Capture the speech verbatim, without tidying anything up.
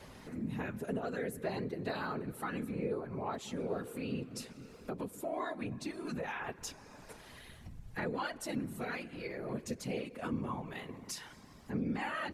have others bend down in front of you and wash your feet. But before we do that, I want to invite you to take a moment. Imagine